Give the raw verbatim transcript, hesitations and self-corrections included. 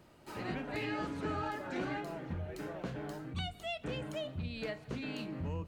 And it feels good doing A C D C E S T